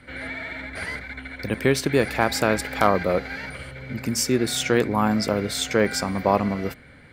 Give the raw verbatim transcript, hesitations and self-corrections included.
It appears to be a capsized powerboat. You can see the straight lines are the strakes on the bottom of the